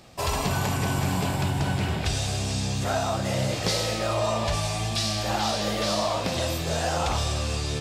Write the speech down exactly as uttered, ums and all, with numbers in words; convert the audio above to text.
Drowning in all, drowning in all despair.